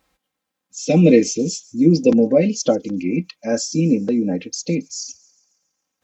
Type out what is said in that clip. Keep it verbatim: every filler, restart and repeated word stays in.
Some races use the mobile starting gate as seen in the United States.